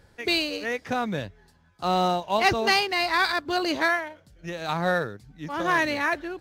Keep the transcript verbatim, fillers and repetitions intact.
Big. They coming. Uh, also, that's Nene. I, I bully her. Yeah, I heard. You well, honey, me. I do